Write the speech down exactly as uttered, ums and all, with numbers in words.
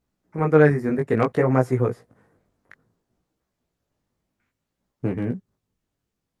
tomando la decisión de que no quiero más hijos. Ujú.